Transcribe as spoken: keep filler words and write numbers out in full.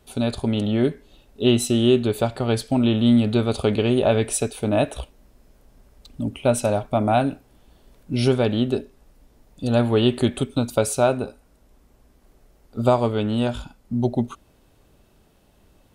fenêtre au milieu, et essayer de faire correspondre les lignes de votre grille avec cette fenêtre. Donc là, ça a l'air pas mal. Je valide. Et là, vous voyez que toute notre façade va revenir beaucoup plus.